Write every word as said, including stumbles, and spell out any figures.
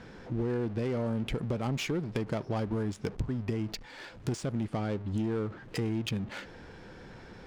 where they are in ter- but I'm sure that they've got libraries that predate the seventy-five year age, and